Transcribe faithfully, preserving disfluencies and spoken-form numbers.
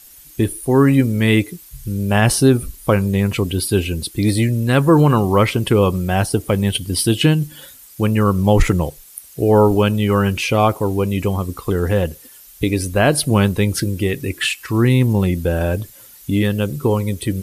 before you make massive financial decisions, because you never want to rush into a massive financial decision when you're emotional or when you're in shock or when you don't have a clear head, because that's when things can get extremely bad. You end up going into